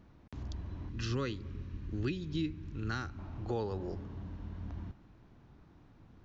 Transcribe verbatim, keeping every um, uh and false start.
джой выйди на голову